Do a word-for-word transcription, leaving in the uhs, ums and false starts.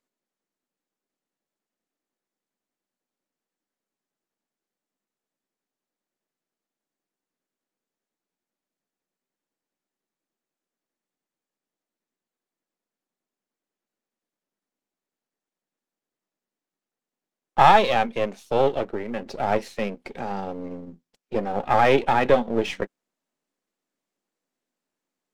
I am in full agreement. I think, um, you know, I I don't wish for